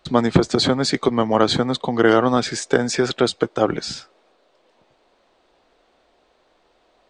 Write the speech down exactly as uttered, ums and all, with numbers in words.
Las manifestaciones y conmemoraciones congregaron asistencias respetables.